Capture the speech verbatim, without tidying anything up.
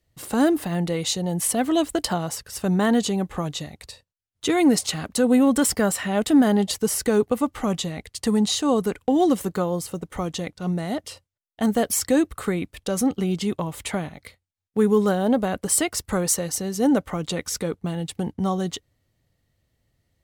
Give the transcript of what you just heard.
firm foundation and several of the tasks for managing a project. During this chapter, we will discuss how to manage the scope of a project to ensure that all of the goals for the project are met and that scope creep doesn't lead you off track. We will learn about the six processes in the project scope management knowledge